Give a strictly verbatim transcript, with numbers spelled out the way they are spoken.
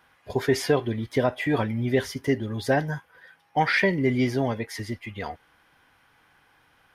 Professeur de littérature à l'université de Lausanne, enchaîne les liaisons avec ses étudiants.